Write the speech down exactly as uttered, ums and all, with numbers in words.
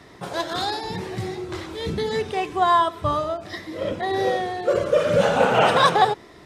Che guapo!